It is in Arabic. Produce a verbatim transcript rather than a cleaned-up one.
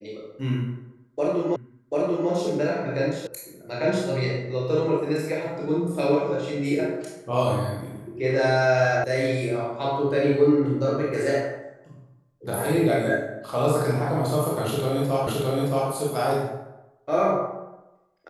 أيوه. برضه الم برضه الماتش امبارح ما كانش ما كانش طبيعي، لوتارو مارتينيز جه حط جون في أول واحد وعشرين دقيقة، آه يعني بعد كده تاني حطوا تاني جون ضربة جزاء، ده حقيقي يعني يعني خلاص، ده كان الحكم هيصفر، كان الشوط الأولاني يطلع الشوط الأولاني يطلع واحد صفر عادي. آه.